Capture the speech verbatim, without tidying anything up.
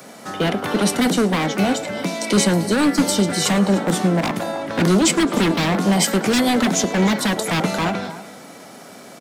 który stracił ważność w tysiąc dziewięćset sześćdziesiątym ósmym roku. Podjęliśmy próbę naświetlenia go przy pomocy otworka